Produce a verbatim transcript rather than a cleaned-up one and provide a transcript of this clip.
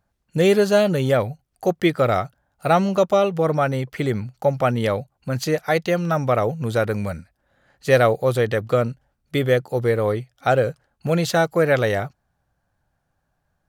नैरोजा नै आव क'प्पिकरा राम ग'पाल बर्मानि फिल्म कम्पानीआव मोनसे आइटेम नाम्बारआव नुजादोंमोन, जेराव अजय देवगन, विवेक अबेरय आरो मनीषा क'इरालाया।